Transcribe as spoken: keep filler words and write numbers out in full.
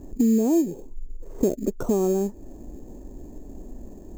"No," said the caller.